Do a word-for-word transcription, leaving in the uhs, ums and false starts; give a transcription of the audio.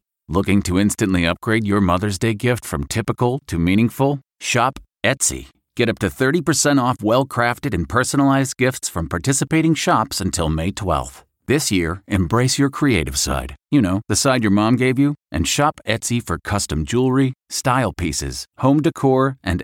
Looking to instantly upgrade your Mother's Day gift from typical to meaningful? Shop Etsy. Get up to thirty percent off well-crafted and personalized gifts from participating shops until May twelfth. This year, embrace your creative side. You know, the side your mom gave you. And shop Etsy for custom jewelry, style pieces, home decor, and